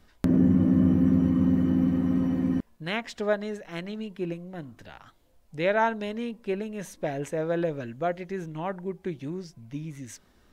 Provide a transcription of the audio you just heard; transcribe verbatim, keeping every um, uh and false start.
Next one is enemy killing mantra. There are many killing spells available, but it is not good to use these